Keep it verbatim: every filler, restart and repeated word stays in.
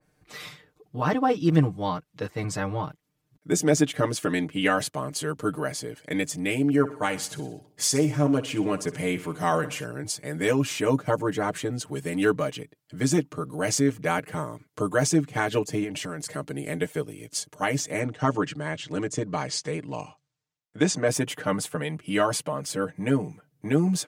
Why do I even want the things I want? This message comes from N P R sponsor Progressive, and it's Name Your Price tool. Say how much you want to pay for car insurance, and they'll show coverage options within your budget. Visit Progressive dot com. Progressive Casualty Insurance Company and Affiliates. Price and coverage match limited by state law. This message comes from N P R sponsor Noom. Noom's